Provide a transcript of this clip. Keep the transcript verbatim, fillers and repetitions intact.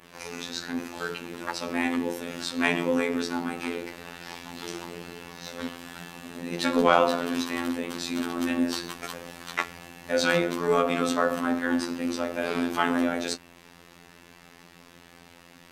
It was just kind of working for some manual things. So manual labor is not my gig. So it took a while to understand things, you know, and then as, as I grew up, you know, it was hard for my parents and things like that, and then finally I just